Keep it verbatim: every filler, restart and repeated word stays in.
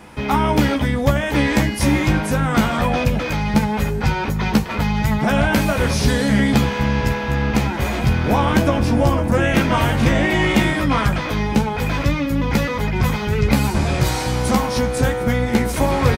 I will be waiting till down, and not ashamed. Why don't you wanna play my game? Don't you take me for a